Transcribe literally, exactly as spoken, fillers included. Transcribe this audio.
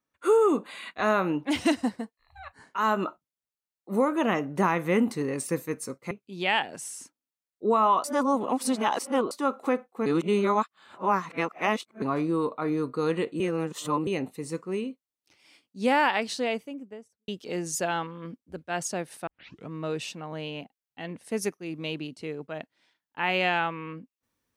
Whew. Um, um, we're going to dive into this if it's okay. Yes. Well, let's do a quick, quick. Are you, are you good emotionally and physically? Yeah, actually, I think this week is um the best I've felt emotionally and physically, maybe too. But I um